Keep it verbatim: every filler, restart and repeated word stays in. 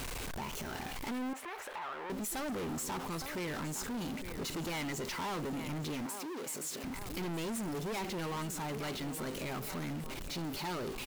Spectacular. And in this next hour, we'll be celebrating Stockwell's career on screen, which began as a child in the M G M studio system. And amazingly, he acted alongside legends like Errol Flynn, Gene Kelly,